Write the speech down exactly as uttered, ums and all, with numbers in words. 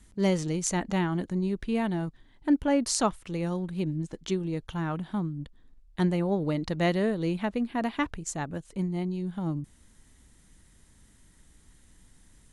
Leslie sat down at the new piano and played softly old hymns that Julia Cloud hummed, and they all went to bed early, having had a happy Sabbath in their new home.